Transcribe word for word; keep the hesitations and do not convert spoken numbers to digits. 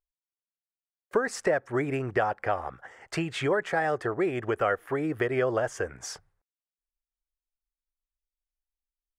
first step reading dot com. Teach your child to read with our free video lessons.